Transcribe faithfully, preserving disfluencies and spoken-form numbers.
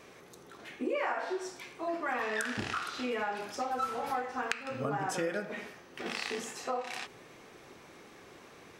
Yeah, she's full grown. She um, still has a little hard time with the bladder. One potato? She's still...